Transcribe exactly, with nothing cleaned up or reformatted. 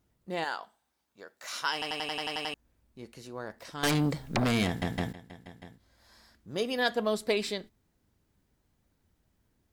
Now, you're kind, because you are a kind man. Maybe not the most patient,